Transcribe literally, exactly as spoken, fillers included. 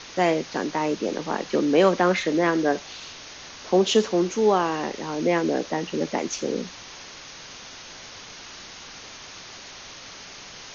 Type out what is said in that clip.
再长大一点的话，就没有当时那样的同吃同住啊，然后那样的单纯的感情了。